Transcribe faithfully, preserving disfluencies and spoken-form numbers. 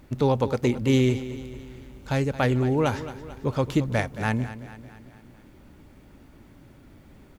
ตัวปกติดีใครจะไปรู้ล่ะว่าเขาคิดแบบนั้น